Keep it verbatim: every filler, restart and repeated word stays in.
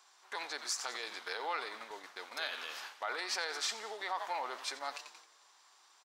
병제 비슷하게 이제 매월 내리는 거기 때문에 네네. 말레이시아에서 신규 고객 확보는 어렵지만